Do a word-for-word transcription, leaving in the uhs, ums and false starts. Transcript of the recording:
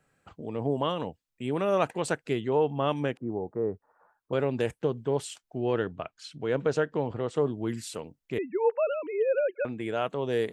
uno es humano. Y una de las cosas que yo más me equivoqué fueron de estos dos quarterbacks. Voy a empezar con Russell Wilson, que yo para mí era candidato de